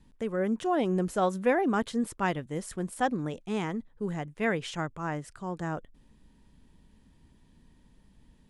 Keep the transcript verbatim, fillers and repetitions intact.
They were enjoying themselves very much in spite of this, when suddenly Anne, who had very sharp eyes, called out,